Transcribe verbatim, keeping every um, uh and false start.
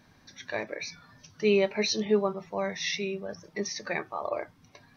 subscribers. The person who won before, she was an Instagram follower.